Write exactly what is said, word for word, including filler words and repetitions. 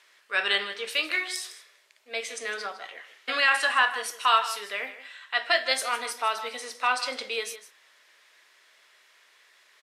Rub it in with your fingers. It makes his nose all better. And we also have this paw soother. I put this on his paws because his paws tend to be as